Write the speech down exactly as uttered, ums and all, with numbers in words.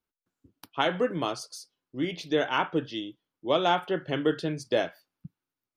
Hybrid musks reached their apogee well after Pemberton's death.